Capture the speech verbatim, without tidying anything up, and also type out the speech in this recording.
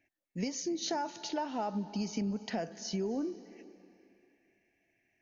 Wissenschaftler haben diese Mutation